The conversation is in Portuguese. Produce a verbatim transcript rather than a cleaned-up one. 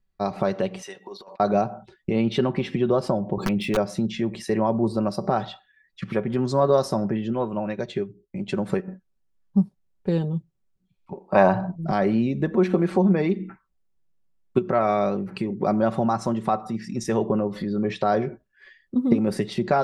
a Flytek se recusou a pagar, e a gente não quis pedir doação, porque a gente já sentiu que seria um abuso da nossa parte. Tipo, já pedimos uma doação, pedir de novo, não, negativo. A gente não foi. Pena. É, aí depois que eu me formei, fui pra, que a minha formação de fato encerrou quando eu fiz o meu estágio, Uhum. tenho meu certificado.